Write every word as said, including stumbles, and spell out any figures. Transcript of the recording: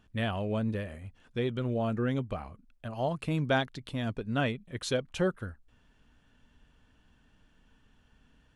Now, one day, they had been wandering about, and all came back to camp at night except Tyrker.